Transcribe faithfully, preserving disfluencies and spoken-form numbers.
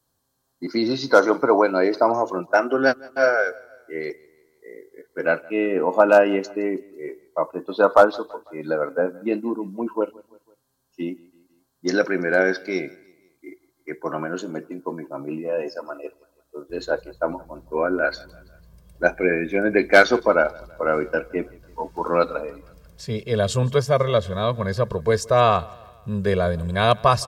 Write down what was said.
Difícil situación, pero bueno, ahí estamos afrontándola. Eh, eh, esperar que ojalá y este eh, panfleto sea falso, porque la verdad es bien duro, muy fuerte, ¿sí? Y es la primera vez que, que, que por lo menos se meten con mi familia de esa manera. Entonces aquí estamos con todas las, las prevenciones del caso para, para evitar que ocurra la tragedia. Sí, el asunto está relacionado con esa propuesta de la denominada paz